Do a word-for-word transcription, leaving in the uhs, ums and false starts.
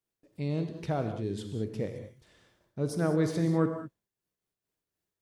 and cottages with a K. Let's not waste any more